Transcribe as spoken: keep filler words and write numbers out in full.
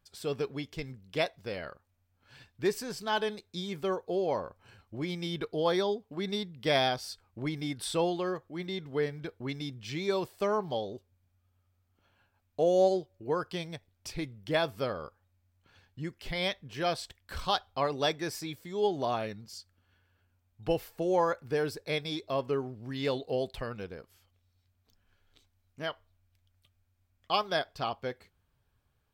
so that we can get there. This is not an either or. We need oil, we need gas, we need solar, we need wind, we need geothermal, all working together. You can't just cut our legacy fuel lines before there's any other real alternative. Now, on that topic,